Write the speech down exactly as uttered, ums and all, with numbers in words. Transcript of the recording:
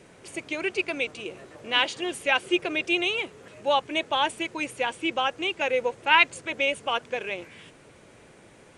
Security committee है, national सियासी committee नहीं है। वो अपने पास से कोई सियासी बात नहीं कर रहे, वो फैक्ट्स पे बेस बात कर रहे हैं।